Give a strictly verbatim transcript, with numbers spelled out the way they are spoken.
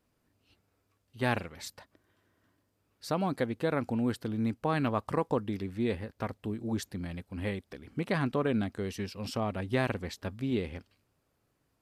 järvestä. Samoin kävi kerran, kun uistelin, niin painava krokodiliviehe tarttui uistimeeni, kun heitteli. Mikähän todennäköisyys on saada järvestä viehe?